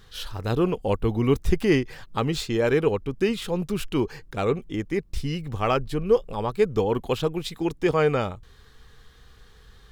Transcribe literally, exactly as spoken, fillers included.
সাধারণ অটোগুলোর থেকে আমি শেয়ারের অটোতেই সন্তুষ্ট কারণ এতে ঠিক ভাড়ার জন্য আমাকে দর কষাকষি করতে হয় না।